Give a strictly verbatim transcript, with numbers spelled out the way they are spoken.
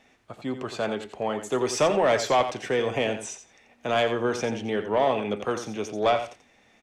a few percentage points. There was somewhere I swapped to Trey Lance and I reverse engineered wrong, and the person just left